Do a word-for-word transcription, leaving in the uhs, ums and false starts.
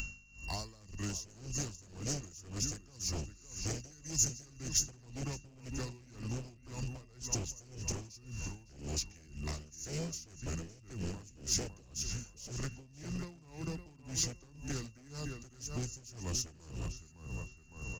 a las residencias de mayores, en este caso, el Diario Oficial de Extremadura ha publicado ya el nuevo plan para estos centros, en los que al fin se permiten más visitas. Se recomienda una hora por visitante al día, tres veces a la semana.